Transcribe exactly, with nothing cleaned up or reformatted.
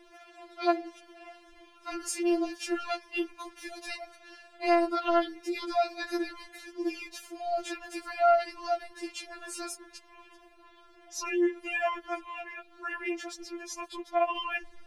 See what you're in computing, and the idea of academic lead for generative A I in learning, teaching, and assessment. So you can be out of that money and really just to this little problem.